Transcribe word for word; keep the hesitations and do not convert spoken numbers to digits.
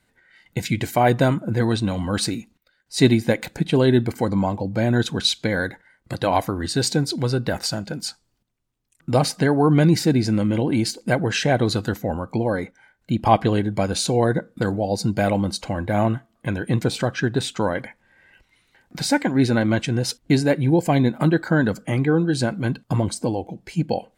If you defied them, there was no mercy. Cities that capitulated before the Mongol banners were spared, but to offer resistance was a death sentence. Thus, there were many cities in the Middle East that were shadows of their former glory, depopulated by the sword, their walls and battlements torn down, and their infrastructure destroyed. The second reason I mention this is that you will find an undercurrent of anger and resentment amongst the local people.